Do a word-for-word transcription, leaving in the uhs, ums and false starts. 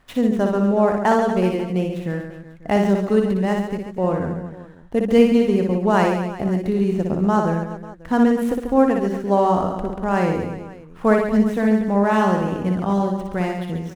of a more elevated nature, as of good domestic order, the dignity of a wife, and the duties of a mother, come in support of this law of propriety, for it concerns morality in all its branches.